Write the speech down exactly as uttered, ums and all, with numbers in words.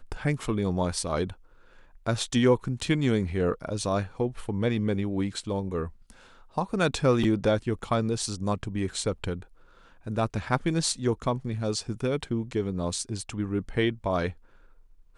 thankfully on my side, as to your continuing here, as I hope for many, many weeks longer. How can I tell you that your kindness is not to be accepted, and that the happiness your company has hitherto given us is to be repaid by